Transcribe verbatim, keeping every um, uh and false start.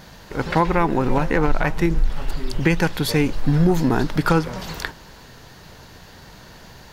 A program or whatever, I think better to say movement, because